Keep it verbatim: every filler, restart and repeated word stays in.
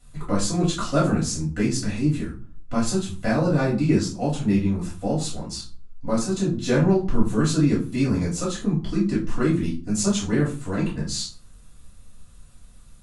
by so much cleverness and base behavior, by such valid ideas alternating with false ones, by such a general perversity of feeling and such complete depravity and such rare frankness.